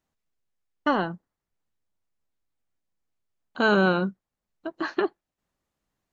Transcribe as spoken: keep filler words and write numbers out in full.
ค่ะเออ